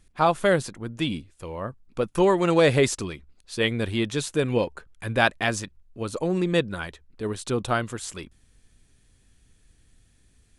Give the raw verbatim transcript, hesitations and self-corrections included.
How fares it with thee, Thor?" But Thor went away hastily, saying that he had just then woke, and that as it was only midnight, there was still time for sleep.